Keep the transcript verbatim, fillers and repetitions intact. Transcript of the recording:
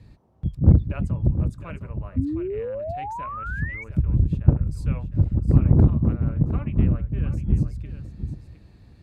That's a that's quite a bit of light, and it takes that much to really fill in the shadows. So on a, on a cloudy day like this, this is